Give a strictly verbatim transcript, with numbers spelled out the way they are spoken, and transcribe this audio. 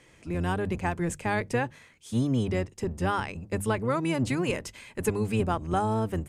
Leonardo DiCaprio's character, he needed to die. It's like Romeo and Juliet. It's a movie about love and